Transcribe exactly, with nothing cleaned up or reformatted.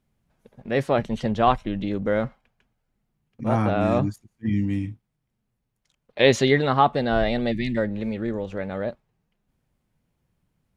They fucking Kenjaku'd you, bro. What nah, the man, hell? It's the same me. Hey, so you're gonna hop in uh, Anime Vanguard and give me rerolls right now, right?